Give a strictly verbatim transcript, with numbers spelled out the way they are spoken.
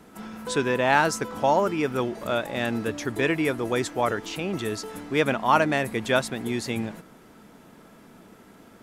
so that as the quality of the uh, and the turbidity of the wastewater changes, we have an automatic adjustment using